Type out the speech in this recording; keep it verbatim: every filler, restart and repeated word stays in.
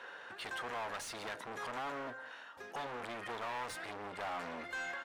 که تو را وصیت میکنم عمری دراز پیمودم